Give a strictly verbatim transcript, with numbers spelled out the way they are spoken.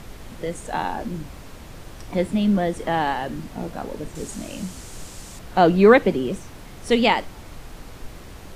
this, um, his name was, um, oh god, what was his name? Oh, Euripides. So yeah,